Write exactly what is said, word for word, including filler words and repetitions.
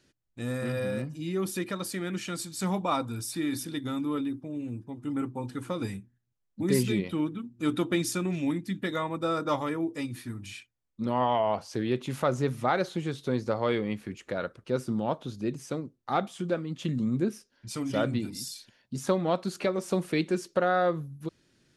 É, Uhum. e eu sei que elas têm menos chance de ser roubadas, se, se ligando ali com, com o primeiro ponto que eu falei. Com isso daí Entendi. tudo, eu tô pensando muito em pegar uma da, da Royal Enfield. Nossa, eu ia te fazer várias sugestões da Royal Enfield, cara, porque as motos deles são absurdamente lindas, São sabe? lindas. E, e são motos que elas são feitas para